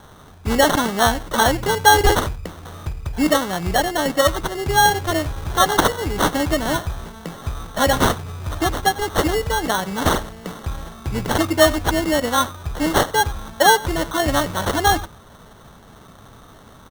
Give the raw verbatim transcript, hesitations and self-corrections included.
皆さんは大先輩です。普段は見られない動物に出会えるから楽しみにしていてね。ただ、一つだけ注意点があります。密植動物エリアでは決して大きな声は出さない。